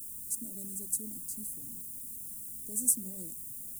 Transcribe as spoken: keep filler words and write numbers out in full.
Organisation aktiv war. Das ist neu.